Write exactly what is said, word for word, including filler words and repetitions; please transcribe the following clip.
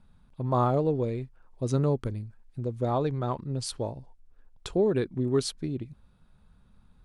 A mile away was an opening in the valley mountainous wall. Toward it we were speeding.